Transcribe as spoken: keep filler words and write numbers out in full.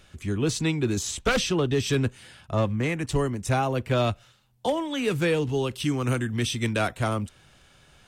If you're listening to this special edition of Mandatory Metallica, only available at Q one hundred Michigan dot com.